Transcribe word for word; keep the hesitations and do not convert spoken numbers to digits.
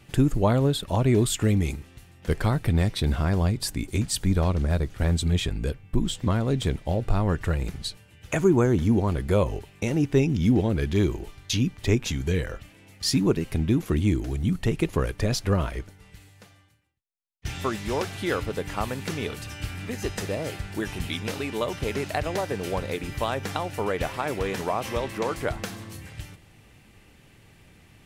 Bluetooth wireless audio streaming. The car connection highlights the eight-speed automatic transmission that boosts mileage in all powertrains. Everywhere you want to go, anything you want to do, Jeep takes you there. See what it can do for you when you take it for a test drive. For your cure for the common commute, visit today. We're conveniently located at eleven one eighty-five Alpharetta Highway in Roswell, Georgia.